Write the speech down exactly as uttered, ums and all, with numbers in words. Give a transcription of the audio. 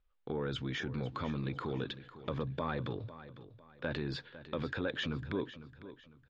or as we should more commonly call it, of a Bible, that is, of a collection of books